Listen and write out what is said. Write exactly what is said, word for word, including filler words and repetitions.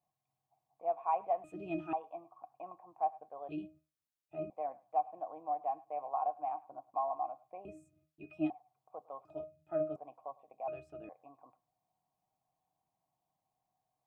They have high density and high incompressibility. Okay? They're definitely more dense. They have a lot of mass in a small amount of space. You can't put those particles any closer together, so they're incompressible.